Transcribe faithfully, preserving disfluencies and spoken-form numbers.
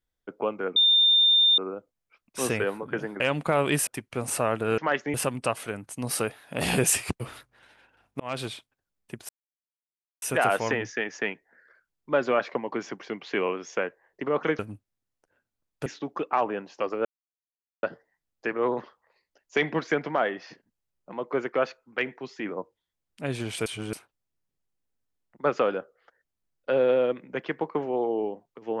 quando é. Não Sim, sei, é uma coisa engraçada. é um bocado isso, tipo, pensar, eh, Mais pensar muito à frente, não sei. É assim que eu... Não achas? Tipo, de certa ah, forma. Sim, sim, sim. Mas eu acho que é uma coisa cem por cento possível, sério. Tipo, eu acredito isso do que aliens, estás a ver? Tipo, cem por cento mais. É uma coisa que eu acho bem possível. É justo, é justo. Mas olha, uh, daqui a pouco eu vou, eu vou